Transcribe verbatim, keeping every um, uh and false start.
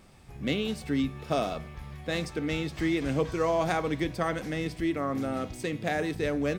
Main Street Pub. Thanks to Main Street, and I hope they're all having a good time at Main Street on uh, Saint Patty's Day on Wednesday.